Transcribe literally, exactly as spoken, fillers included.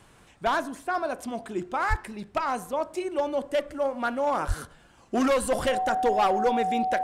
ואז הוא שם על עצמו קליפה, הקליפה הזאת לא נותנת לו מנוח. הוא לא זוכר את התורה, הוא לא מבין את